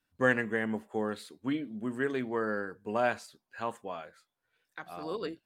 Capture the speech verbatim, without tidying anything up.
Brandon Graham, of course. We we really were blessed health-wise. Absolutely. Um,